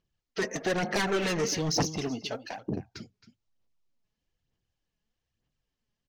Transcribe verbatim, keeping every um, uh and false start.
Pero acá no le decimos estilo Michoacán.